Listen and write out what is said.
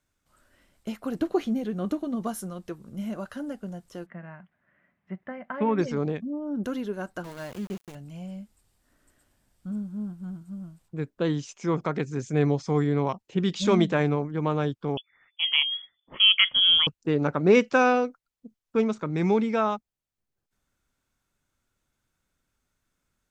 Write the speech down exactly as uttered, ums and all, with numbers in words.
え、これどこひねるの、どこ伸ばすのってね、わかんなくなっちゃうから、絶対ああいそううですね、よね。うん、ドリルがあった方がいいですよね。うんうんうん絶対必要不可欠ですね、もうそういうのは。手引きうん。書みたいのを読まないと。で、なんかメーターと言いますか、メモリが